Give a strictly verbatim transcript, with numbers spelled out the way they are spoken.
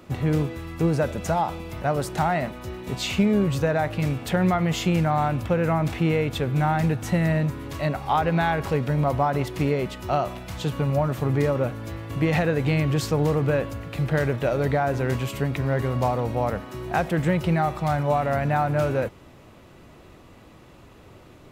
Who, who was at the top? That was Tyant. It's huge that I can turn my machine on, put it on pH of nine to ten, and automatically bring my body's pH up. It's just been wonderful to be able to be ahead of the game just a little bit comparative to other guys that are just drinking regular bottled water. After drinking alkaline water, I now know that